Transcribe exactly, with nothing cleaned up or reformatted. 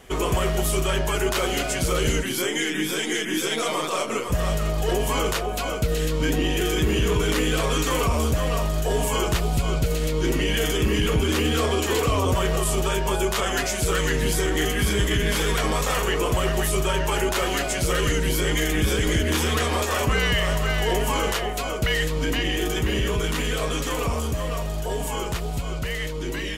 Main pour ce die, pas de caillou, tu sailles, lui zingue, lui zingue, lui zingue à ma table. On veut des milliers, des millions, des milliards de dollars. On veut des milliers, des millions, des milliards de dollars. Main pour ce die, pas de caillou, tu sailles, lui zingue, lui zingue, lui zingue à ma table. Main pour ce die, pas de caillou, tu sailles, lui zingue, lui zingue, lui zingue à ma table. On veut des milliers, des millions, des milliards de dollars. On veut